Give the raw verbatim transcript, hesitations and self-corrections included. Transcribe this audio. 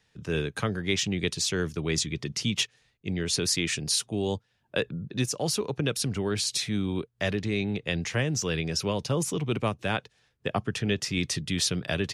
the congregation you get to serve, the ways you get to teach in your association school. Uh, it's also opened up some doors to editing and translating as well. Tell us a little bit about that, the opportunity to do some editing